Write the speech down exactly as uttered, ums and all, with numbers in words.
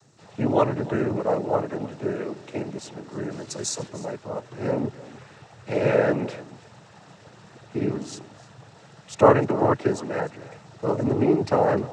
he wanted to do what I wanted him to do. Came to some agreements. I sent the mic off to him. And he was starting to work his magic. Well, in the meantime,